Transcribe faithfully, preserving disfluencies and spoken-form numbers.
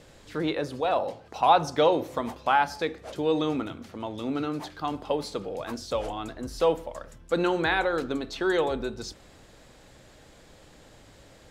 as well. Pods go from plastic to aluminum, from aluminum to compostable, and so on and so forth. But no matter the material or the display,